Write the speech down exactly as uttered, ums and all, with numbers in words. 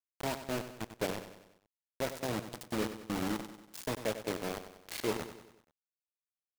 trente-neuf huit, soixante-dix-neuf mille cent quatre-vingts Chauray.